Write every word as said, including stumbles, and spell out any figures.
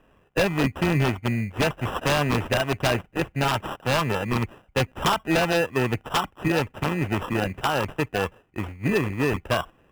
every team has been just as strong as advertised, if not stronger. I mean, the top level, or the top tier of teams this year in college football is really, really tough.